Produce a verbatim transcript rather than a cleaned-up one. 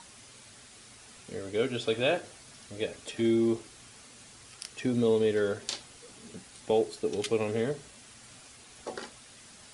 There we go, just like that. We got two two millimeter bolts that we'll put on here.